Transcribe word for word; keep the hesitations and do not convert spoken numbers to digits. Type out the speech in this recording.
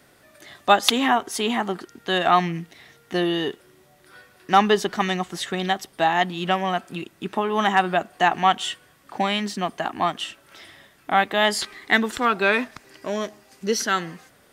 But see how see how the the um the numbers are coming off the screen. That's bad. You don't want to. You you probably want to have about that much coins, not that much. All right, guys. And before I go, I want this um